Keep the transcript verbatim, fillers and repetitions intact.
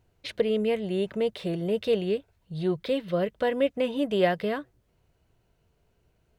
Premiere league में खेलने के लिए यू के वर्क परमिट नहीं दिया गया।